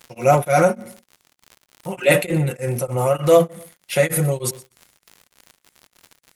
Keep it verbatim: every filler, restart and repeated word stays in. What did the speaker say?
شغلها فعلا. ولكن انت النهارده شايف انه